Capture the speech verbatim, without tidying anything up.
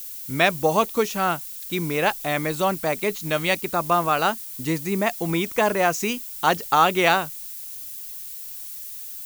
ਮੈਂ ਬਹੁਤ ਖੁਸ਼ ਹਾਂ ਕਿ ਮੇਰਾ ਐਮਾਜ਼ਾਨ ਪੈਕੇਜ ਨਵੀਆਂ ਕਿਤਾਬਾਂ ਵਾਲਾ, ਜਿਸ ਦੀ ਮੈਂ ਉਮੀਦ ਕਰ ਰਿਹਾ ਸੀ, ਅੱਜ ਆ ਗਿਆ।